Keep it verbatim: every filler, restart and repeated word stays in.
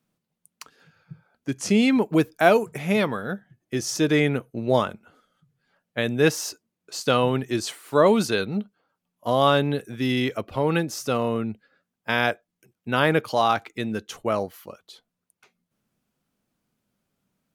The team without hammer is sitting one, and this stone is frozen on the opponent's stone at nine o'clock in the twelve foot.